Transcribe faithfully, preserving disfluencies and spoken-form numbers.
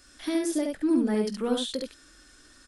Hands like moonlight brushed the